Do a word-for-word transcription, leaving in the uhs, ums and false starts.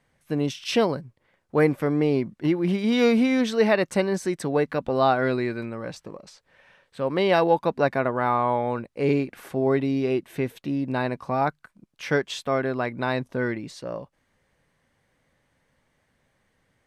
and he's chilling, waiting for me. He, he, he usually had a tendency to wake up a lot earlier than the rest of us. So me, I woke up like at around eight forty, eight fifty, nine o'clock. Church started like nine thirty, so